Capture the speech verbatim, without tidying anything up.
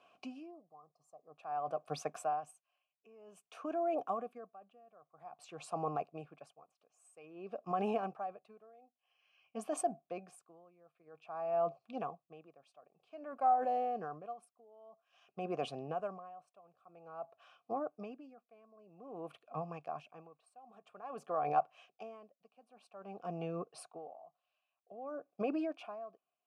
Do you want to set your child up for success? Is tutoring out of your budget, or perhaps you're someone like me who just wants to save money on private tutoring? Is this a big school year for your child? You know, maybe they're starting kindergarten or middle school. Maybe there's another milestone coming up. Or maybe your family moved. Oh my gosh, I moved so much when I was growing up, and the kids are starting a new school. Or maybe your child